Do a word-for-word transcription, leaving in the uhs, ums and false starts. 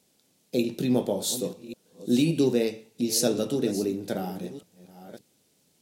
è il primo posto, lì dove il Salvatore vuole entrare.